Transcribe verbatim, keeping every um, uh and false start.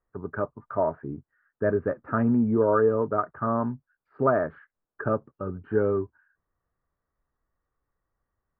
of a cup of coffee. That is at tinyurl.com slash cup of joe